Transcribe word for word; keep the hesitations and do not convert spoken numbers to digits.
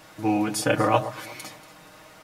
et cetera.